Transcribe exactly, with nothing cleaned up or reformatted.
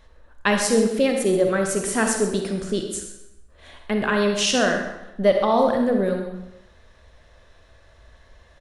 I soon fancied that my success would be complete, and I am sure that all in the room